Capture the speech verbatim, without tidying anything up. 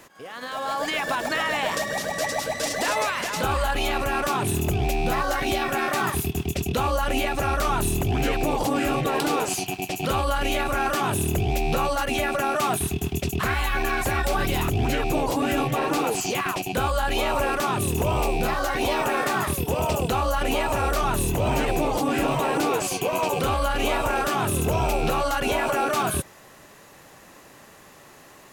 Я на волне, погнали! Давай! Доллар, евро, рост! Доллар, евро, рост! Доллар, евро, рост! Мне похуй, ебанос! Доллар, евро, рост! Доллар, евро, рост! А я на заводе! Мне похуй, ебанос! Доллар, евро, рост! Доллар, евро, рост! Доллар, евро, рост! Мне похуй, ебанос! Доллар, евро, рост! Доллар, евро, рост!